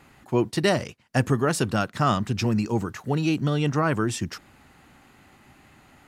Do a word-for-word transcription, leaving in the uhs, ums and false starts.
Quote today at Progressive dot com to join the over twenty-eight million drivers who... Tr-